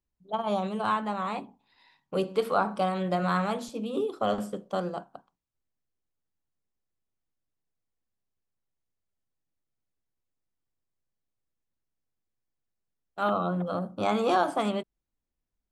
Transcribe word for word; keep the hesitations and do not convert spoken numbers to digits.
لا، يعملوا قعدة معاه ويتفقوا على الكلام ده، ما عملش بيه خلاص اتطلق. اه والله، يعني ايه اصلا؟